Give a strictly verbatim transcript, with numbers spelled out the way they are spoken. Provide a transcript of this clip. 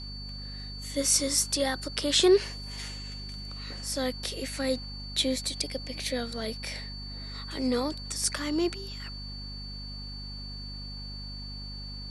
This is the application. So like if I choose to take a picture of like, I don't know, the sky maybe,